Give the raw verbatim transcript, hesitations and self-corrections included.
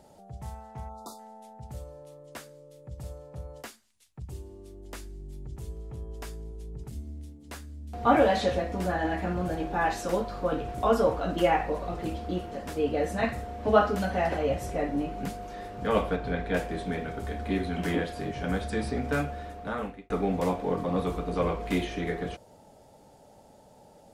Arról esetleg tudnál nekem mondani pár szót, hogy azok a diákok, akik itt végeznek, hova tudnak elhelyezkedni? Mi alapvetően kertészmérnököket képzünk bé es cé és em es cé szinten. Nálunk itt a Gombalaporban azokat az alapkészségeket